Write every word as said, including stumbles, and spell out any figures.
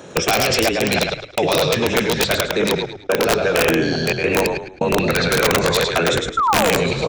Los años se llaman cuando tengo que empezar a hacerlo, tengo un respeto a los